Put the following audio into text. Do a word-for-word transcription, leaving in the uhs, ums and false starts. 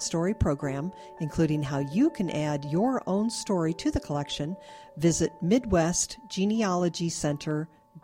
story program, including how you can add your own story to the collection, visit midwest genealogy center